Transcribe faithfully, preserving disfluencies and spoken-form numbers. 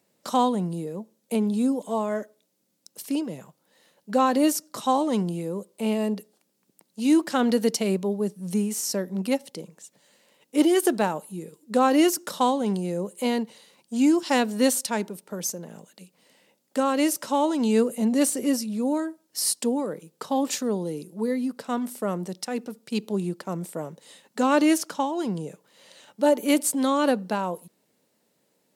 calling you, and you are female. God is calling you, and you come to the table with these certain giftings. It is about you. God is calling you, and you have this type of personality. God is calling you, and this is your story, culturally, where you come from, the type of people you come from. God is calling you, but it's not about you.